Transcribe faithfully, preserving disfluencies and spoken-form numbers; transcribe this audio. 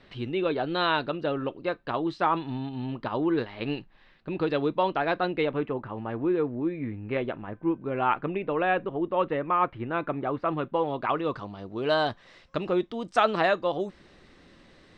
填呢個人啦，咁就六一九三五五九零。咁佢就會幫大家登記入去做球迷會嘅會員嘅，入埋 group 噶啦。咁呢度呢都好多謝 Martin 啦，咁有心去幫我搞呢個球迷會啦。咁佢都真係一個好